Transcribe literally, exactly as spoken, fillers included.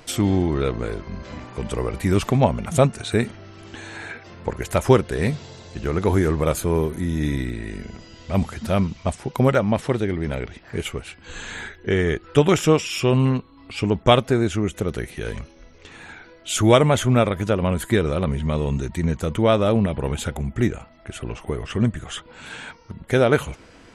su, eh, controvertidos como amenazantes, ¿eh? Porque está fuerte, ¿eh? Yo le he cogido el brazo y... Vamos, que está más fu- ¿cómo era? Más fuerte que el vinagre, eso es. Eh, todo eso son solo parte de su estrategia, ¿eh? Su arma es una raqueta a la mano izquierda, la misma donde tiene tatuada una promesa cumplida, que son los Juegos Olímpicos. Queda lejos.